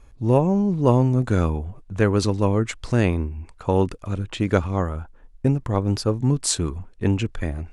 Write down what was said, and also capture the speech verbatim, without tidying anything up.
Long, long ago, there was a large plain called Adachigahara in the province of Mutsu in Japan.